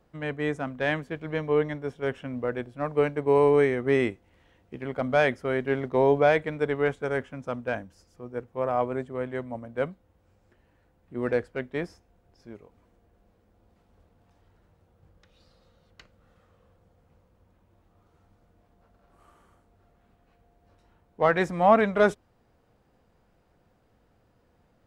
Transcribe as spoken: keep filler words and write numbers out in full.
maybe sometimes it will be moving in this direction, but it is not going to go away, it will come back. So, it will go back in the reverse direction sometimes. So, therefore, average value of momentum you would expect is zero. What is more interesting